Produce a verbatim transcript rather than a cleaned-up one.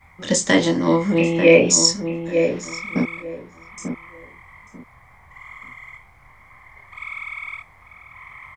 prestar de novo e é isso, e é isso.